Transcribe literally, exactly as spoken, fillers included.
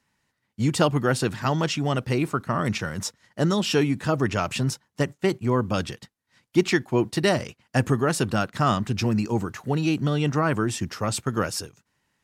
You tell Progressive how much you want to pay for car insurance, and they'll show you coverage options that fit your budget. Get your quote today at Progressive dot com to join the over twenty-eight million drivers who trust Progressive.